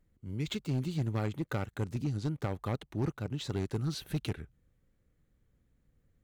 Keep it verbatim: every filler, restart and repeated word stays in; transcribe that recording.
مےٚ چھ تہنٛد ینہٕ واجنہ کارکردگی ہنٛزن توقعات پورٕ کرنٕچ صلٲحیتن ہنٛز فکر۔